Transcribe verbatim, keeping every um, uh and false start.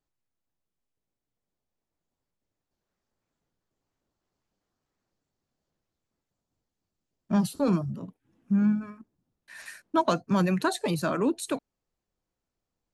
あ、そうなんだ。うん。なんか、まあでも確かにさ、ロッチとか